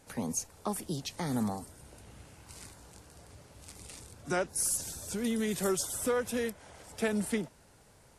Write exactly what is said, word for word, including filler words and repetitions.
footprints of each animal. That's three meters thirty, ten feet.